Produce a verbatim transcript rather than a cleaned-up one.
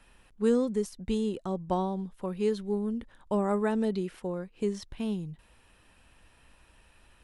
Will this be a balm for his wound or a remedy for his pain?